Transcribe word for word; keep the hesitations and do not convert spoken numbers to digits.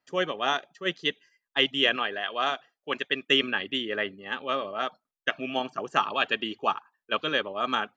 ช่วยแบบว่าช่วยคิดไอเดียหน่อยแหละว่าควรจะเป็นธีมไหนดีอะไรอย่างเงี้ยว่าแบบว่าจากมุมมองสาวๆอาจจะดีกว่าเราก็เลยแบบว่ามา